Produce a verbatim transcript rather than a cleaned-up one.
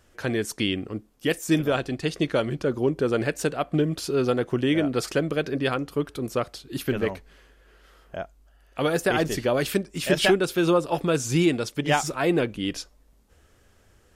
kann jetzt gehen. Und jetzt sehen genau. wir halt den Techniker im Hintergrund, der sein Headset abnimmt, äh, seiner Kollegin ja. das Klemmbrett in die Hand drückt und sagt, ich bin genau. weg. Ja. Aber er ist der Richtig. Einzige. Aber ich finde ich finde schön, dass wir sowas auch mal sehen, dass wenigstens ja. einer geht.